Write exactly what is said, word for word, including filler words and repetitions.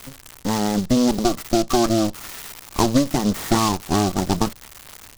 uh, being able to take on a, a weekend show uh, was a bit